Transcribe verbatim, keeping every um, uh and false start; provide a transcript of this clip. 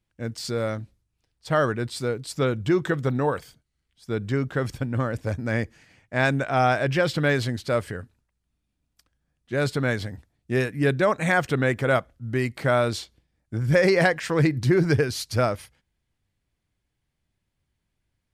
It's uh, it's Harvard. It's the it's the Duke of the North. It's the Duke of the North, and they and uh, just amazing stuff here. Just amazing. You you don't have to make it up because they actually do this stuff.